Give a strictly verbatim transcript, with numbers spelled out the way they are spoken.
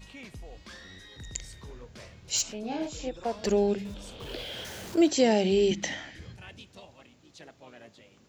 Щенячий патруль. Метеорит. Traditori, dice la povera gente.